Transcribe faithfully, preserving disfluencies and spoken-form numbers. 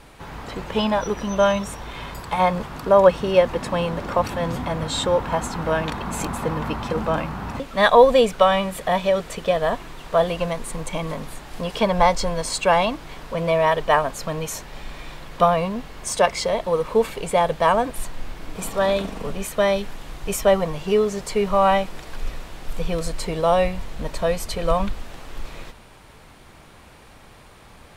Two peanut looking bones, and lower here between the coffin and the short pastern bone sits the navicular bone. Now all these bones are held together by ligaments and tendons. And you can imagine the strain when they're out of balance, when this bone structure or the hoof is out of balance, this way or this way, this way when the heels are too high, the heels are too low and the toes too long.